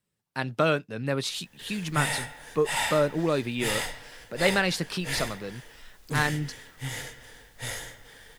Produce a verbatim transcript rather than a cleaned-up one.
and burnt them. There was hu- huge amounts of books burnt all over Europe, but they managed to keep some of them. And